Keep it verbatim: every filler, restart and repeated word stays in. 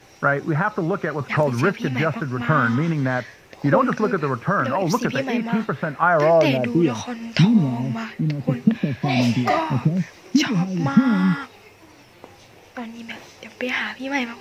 right? We have to look at what's called risk-adjusted return, meaning that you don't just look at the return. Oh, look at the eighteen percent I R R on that deal. Meanwhile, you know, it's a crypto farming deal, okay? ชอบมากตอนนี้แบบเดี๋ยวไปหาพี่ใหม่มา